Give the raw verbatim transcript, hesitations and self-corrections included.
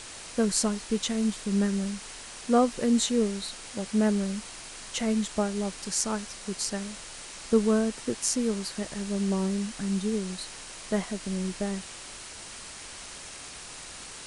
though sight be changed from memory, love ensures what memory, changed by love to sight, would say. The word that seals for ever mine and yours their heavenly bed.